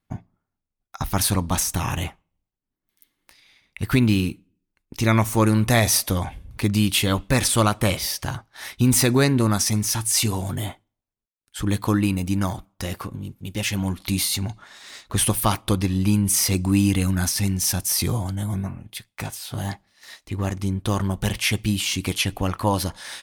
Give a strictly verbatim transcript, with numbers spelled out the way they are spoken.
a farselo bastare. E quindi tirano fuori un testo che dice: ho perso la testa inseguendo una sensazione sulle colline di notte. Ecco, mi, mi piace moltissimo questo fatto dell'inseguire una sensazione. Oh, no, cioè, cazzo, eh? Ti guardi intorno, percepisci che c'è qualcosa,